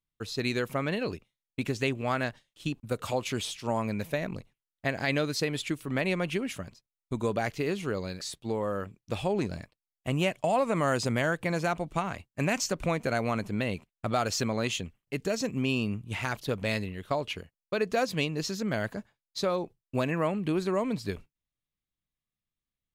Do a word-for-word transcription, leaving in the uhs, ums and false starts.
city they're from in Italy, because they want to keep the culture strong in the family. And I know the same is true for many of my Jewish friends who go back to Israel and explore the Holy Land. And yet all of them are as American as apple pie. And that's the point that I wanted to make about assimilation. It doesn't mean you have to abandon your culture, but it does mean this is America. So when in Rome, do as the Romans do.